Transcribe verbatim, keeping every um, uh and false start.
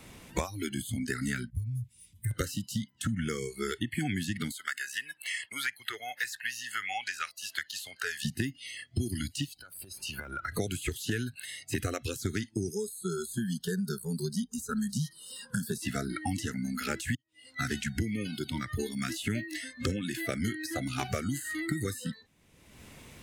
parle de son dernier album, Capacity to Love. Et puis en musique dans ce magazine, nous écouterons exclusivement des artistes qui sont invités pour le Tifta Festival à Cordes-sur-Ciel. C'est à la brasserie Oros ce week-end, vendredi et samedi. Un festival entièrement gratuit avec du beau monde dans la programmation, dont les fameux Samra Balouf que voici.